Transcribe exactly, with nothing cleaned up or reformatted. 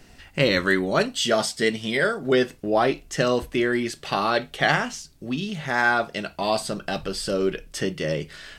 Hey everyone, Justin here with Whitetail Theories Podcast. We have an awesome episode today.